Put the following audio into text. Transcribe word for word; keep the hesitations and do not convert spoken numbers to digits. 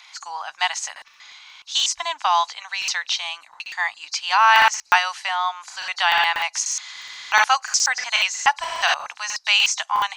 School of Medicine. He's been involved in researching recurrent U T Is, biofilm, fluid dynamics. Our focus for today's episode was based on